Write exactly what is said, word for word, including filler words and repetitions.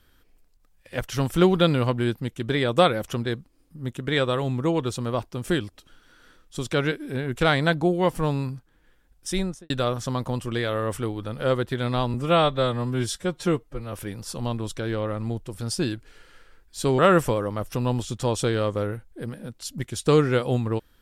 Eftersom floden nu har blivit mycket bredare, eftersom det är mycket bredare område som är vattenfyllt, så ska Ukraina gå från sin sida som man kontrollerar av floden över till den andra där de ryska trupperna finns, om man då ska göra en motoffensiv. Så är det för dem eftersom de måste ta sig över ett mycket större område.